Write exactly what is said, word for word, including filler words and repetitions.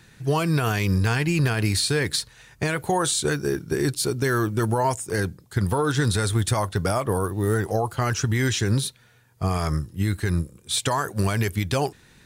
one nine ninety ninety-six. And of course, it's their their Roth conversions, as we talked about, or or contributions. Um, you can start one if you don't.